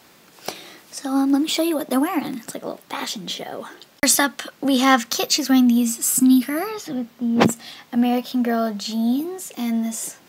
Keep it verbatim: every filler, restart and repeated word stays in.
So um, let me show you what they're wearing. It's like a little fashion show. First up, we have Kit. She's wearing these sneakers with these American Girl jeans and this